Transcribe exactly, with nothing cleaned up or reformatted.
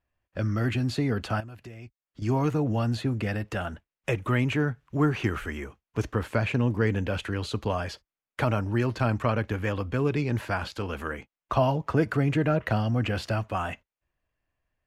Emergency or time of day, you're the ones who get it done. At Grainger, we're here for you with professional-grade industrial supplies. Count on real-time product availability and fast delivery. Call, click Grainger dot com, or just stop by.